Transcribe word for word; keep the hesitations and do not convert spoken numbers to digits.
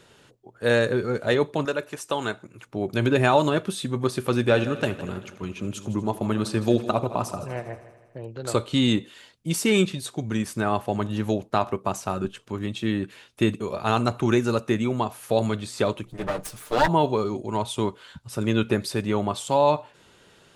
É, eu- aí eu pondero a questão, né? Tipo, na vida real não é possível você fazer viagem no tempo, né? Tipo, a gente não descobriu uma forma de você voltar para o passado. É, ainda Só não. que, e se a gente descobrisse, né, uma forma de voltar para o passado? Tipo, a gente ter, a natureza ela teria uma forma de se autoequilibrar dessa forma? Ou o nosso, nossa linha do tempo seria uma só?